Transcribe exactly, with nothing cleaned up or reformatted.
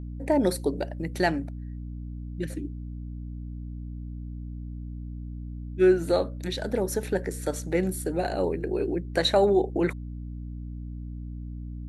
انت نسكت بقى نتلم. بس بالظبط مش قادرة اوصف لك السسبنس بقى وال- والتشوق